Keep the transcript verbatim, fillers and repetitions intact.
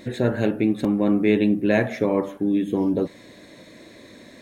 Kids are helping someone wearing black shorts who is on the